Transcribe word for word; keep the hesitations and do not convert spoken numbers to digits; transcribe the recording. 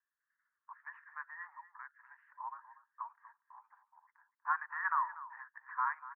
Aus nichts mehr Ding und plötzlich alles ganz anders wurde. Deine D N A hält kein